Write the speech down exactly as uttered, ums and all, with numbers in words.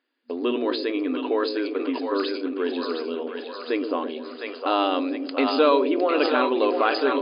A little more singing in the choruses, but these verses and bridges are a little sing-songy. Um, and so he wanted a kind of a lo-fi signal.